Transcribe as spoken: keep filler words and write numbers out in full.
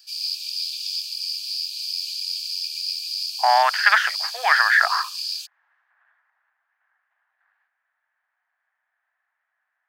哦，这是个水库是不是啊？